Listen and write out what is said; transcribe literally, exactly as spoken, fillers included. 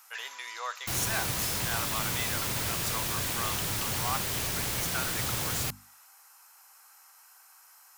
In New York, except Adam Ottavino, who comes over from the Rockies, but he's kind of the course